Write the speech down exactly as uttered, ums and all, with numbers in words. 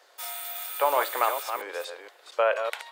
Don't always come out the smoothest, but uh,